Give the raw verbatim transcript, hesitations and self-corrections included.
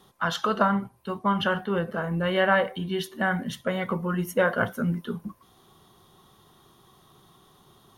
Askotan, topoan sartu eta Hendaiara iristean Espainiako poliziak hartzen ditu.